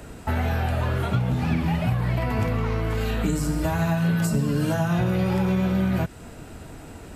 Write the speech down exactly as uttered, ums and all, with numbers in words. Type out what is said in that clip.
Is not to love.